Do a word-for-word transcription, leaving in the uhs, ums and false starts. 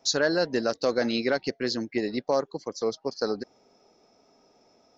Sorella della toga nigra che prese un piede di porco forzò lo sportello del